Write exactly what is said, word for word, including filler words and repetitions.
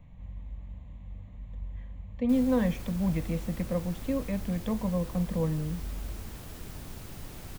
Ты не знаешь, что будет, если ты пропустил эту итоговую контрольную.